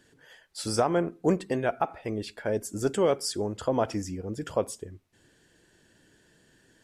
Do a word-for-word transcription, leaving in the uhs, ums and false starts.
Zusammen und in der Abhängigkeitssituation traumatisieren sie trotzdem.